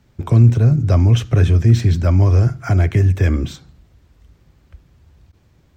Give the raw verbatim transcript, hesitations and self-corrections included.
en contra de molts prejudicis de moda en aquell temps.